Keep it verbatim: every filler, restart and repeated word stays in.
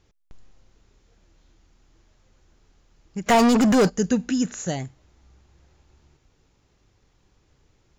это анекдот ты тупица